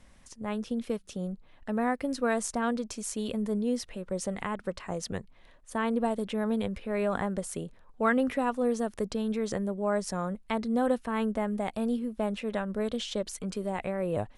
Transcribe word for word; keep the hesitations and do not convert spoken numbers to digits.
nineteen fifteen, Americans were astounded to see in the newspapers an advertisement, signed by the German Imperial Embassy, warning travelers of the dangers in the war zone and notifying them that any who ventured on British ships into that area